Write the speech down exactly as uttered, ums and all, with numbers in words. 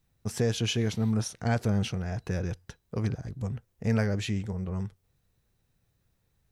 a szélsőséges nem lesz általánosan elterjedt a világban. Én legalábbis így gondolom.